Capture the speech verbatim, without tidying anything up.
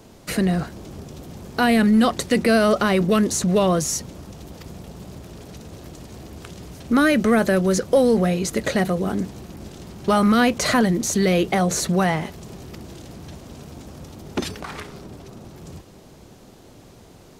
Fano, I am not the girl I once was. My brother was always the clever one, while my talents lay elsewhere.